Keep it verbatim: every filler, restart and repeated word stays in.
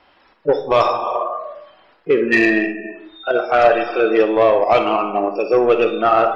عقبة ابن الحارث رضي الله عنه أنه تزوج ابنة